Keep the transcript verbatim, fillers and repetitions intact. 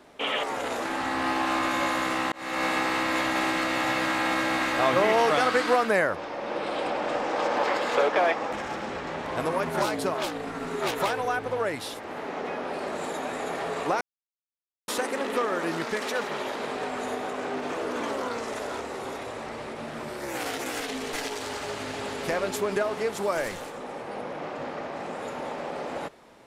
Oh, oh got a big run there. Okay. And the white flag's up. Final lap of the race. Lap second and third in your picture. Kevin Swindell gives way.